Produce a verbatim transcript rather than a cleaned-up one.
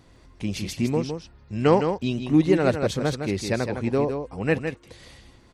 que insistimos, no incluyen a las personas que se han acogido a un ERTE.